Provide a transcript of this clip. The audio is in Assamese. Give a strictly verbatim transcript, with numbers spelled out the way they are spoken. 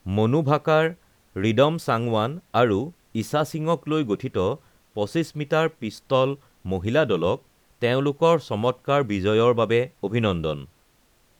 মনু ভাকাৰ, ৰিদম চাংৱান আৰু ঈষা সিঙক লৈ গঠিত পঁচিছ মিটাৰ পিষ্টল মহিলা দলক তেওঁলোকৰ চমৎকাৰ বিজয়ৰ বাবে অভিনন্দন!